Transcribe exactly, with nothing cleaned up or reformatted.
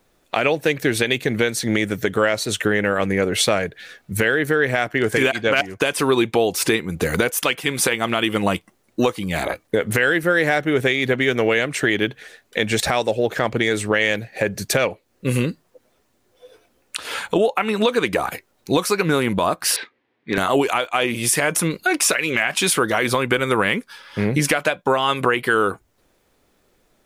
I don't think there's any convincing me that the grass is greener on the other side. Very, very happy with See, A E W. That, that, that's a really bold statement there. That's like him saying, I'm not even like looking at it. Yeah, very, very happy with A E W and the way I'm treated and just how the whole company is ran head to toe. Mm-hmm. Well, I mean, look at the guy. Looks like a million bucks. You know, we, I, I, he's had some exciting matches for a guy who's only been in the ring. Mm-hmm. He's got that Braun Breaker